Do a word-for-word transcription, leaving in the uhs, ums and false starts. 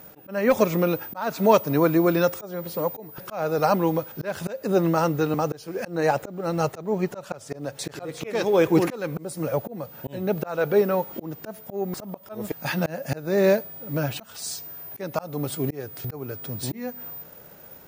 أنا يخرج من ما عادش مواطن يولي يولي نتخزن باسم الحكومة. هذا العمل لا ياخذ إذن ما عند ما عندش لأن يعتبر أن نعتبروه إطار خاص يعني كان هو يقول ويتكلم باسم الحكومة نبدأ على بينه ونتفقوا مسبقا. احنا هذا ما شخص كانت عنده مسؤوليات في الدولة التونسية